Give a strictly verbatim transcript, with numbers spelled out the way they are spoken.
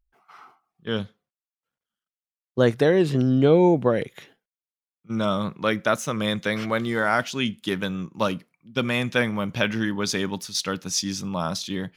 Yeah. Like, there is no break. No, like, that's the main thing. When you're actually given, like, the main thing when Pedri was able to start the season last year